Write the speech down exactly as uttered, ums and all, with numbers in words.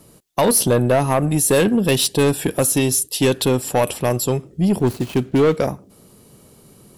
Ausländer haben dieselben Rechte für assistierte Fortpflanzung wie russische Bürger.